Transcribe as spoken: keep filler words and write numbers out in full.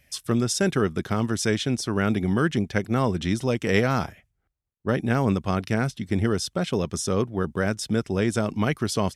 from the center of the conversation surrounding emerging technologies like A I. Right now on the podcast, you can hear a special episode where Brad Smith lays out Microsoft's